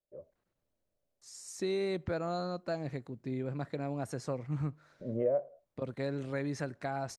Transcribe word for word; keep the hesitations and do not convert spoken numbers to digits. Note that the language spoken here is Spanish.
Yo, Sí, pero no, no tan ejecutivo, es más que nada un asesor, ya, porque él revisa el cast